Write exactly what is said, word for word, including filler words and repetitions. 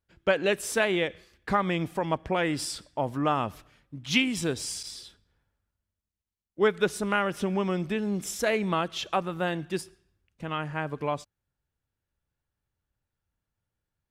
but let's say it coming from a place of love. Jesus, with the Samaritan woman, didn't say much other than just, can I have a glass?